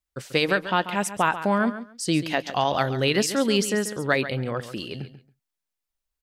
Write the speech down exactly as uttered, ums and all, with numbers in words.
your favorite podcast platform so you catch all our latest releases right in your feed.